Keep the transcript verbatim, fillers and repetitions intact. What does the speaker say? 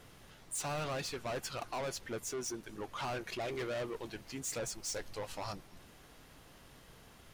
Zahlreiche weitere Arbeitsplätze sind im lokalen Kleingewerbe und im Dienstleistungssektor vorhanden.